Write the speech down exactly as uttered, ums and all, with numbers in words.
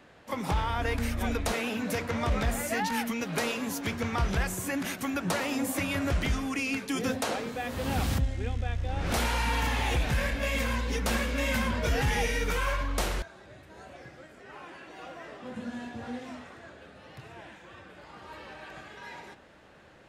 From heartache, from the pain, taking my message from the veins, speaking my lesson from the brain, seeing the beauty through the... Why are you backing up? We don't back up. Hey, you back me up, you back me up, believer. What's the matter?